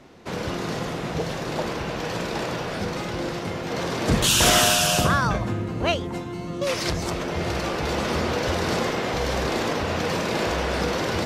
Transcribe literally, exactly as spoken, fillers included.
Oh, wait.